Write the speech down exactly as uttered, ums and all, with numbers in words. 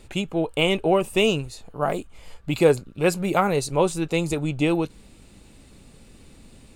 people and or things, right? Because let's be honest, most of the things that we deal with